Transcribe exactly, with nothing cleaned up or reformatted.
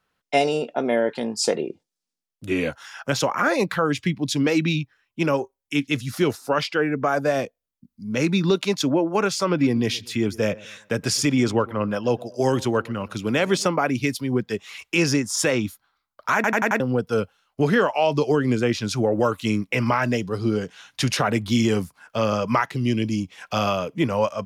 any American city. Yeah. And so I encourage people to maybe, you know, if, if you feel frustrated by that, maybe look into what what are some of the initiatives that that the city is working on, that local orgs are working on. Because whenever somebody hits me with the, is it safe? I, I, I am with the, well, here are all the organizations who are working in my neighborhood to try to give uh, my community, uh, you know, a,